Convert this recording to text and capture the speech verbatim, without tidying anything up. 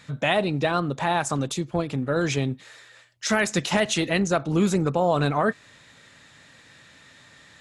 batting down the pass on the two-point conversion, tries to catch it, ends up losing the ball, and an arc